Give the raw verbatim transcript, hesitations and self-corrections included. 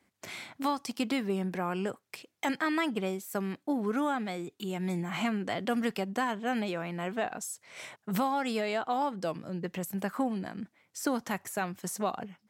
Vad tycker du är en bra look? En annan grej som oroar mig är mina händer. De brukar darra när jag är nervös. Var gör jag av dem under presentationen? Så tacksam för svar.